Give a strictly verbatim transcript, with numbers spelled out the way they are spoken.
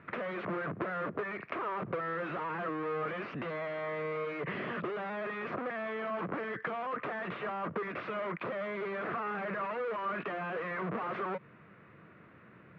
Faced with perfect toppers, I wouldn't stay. Lettuce, mayo, pickle, ketchup, it's okay if I don't want that impossible.